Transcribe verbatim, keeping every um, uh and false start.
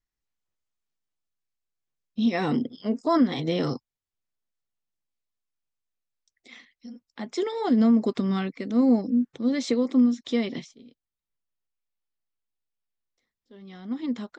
いや、怒んないでよ。あっちの方で飲むこともあるけど、当然仕事の付き合いだし。それにあの辺高